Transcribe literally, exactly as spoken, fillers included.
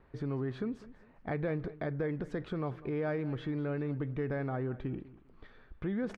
innovations at the, at the intersection of A I, machine learning, big data, and I O T. Previously,